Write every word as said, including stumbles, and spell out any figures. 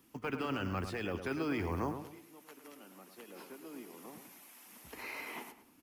No perdonan, Marcela, usted lo dijo, ¿no?